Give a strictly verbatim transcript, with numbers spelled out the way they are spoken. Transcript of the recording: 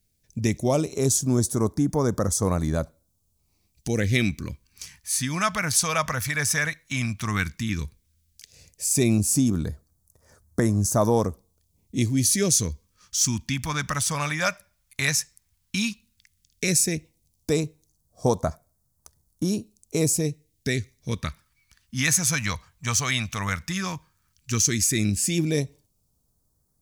de cuál es nuestro tipo de personalidad. Por ejemplo, si una persona prefiere ser introvertido, sensible, pensador y juicioso, su tipo de personalidad es I S T J. I S T J. Y ese soy yo. Yo soy introvertido, yo soy sensible,